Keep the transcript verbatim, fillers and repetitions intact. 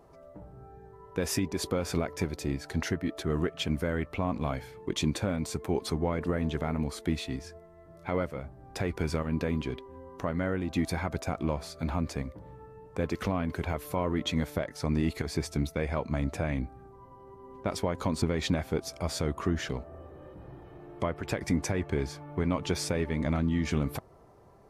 Their seed dispersal activities contribute to a rich and varied plant life, which in turn supports a wide range of animal species. However, tapirs are endangered, primarily due to habitat loss and hunting. Their decline could have far-reaching effects on the ecosystems they help maintain. That's why conservation efforts are so crucial. By protecting tapirs, we're not just saving an unusual and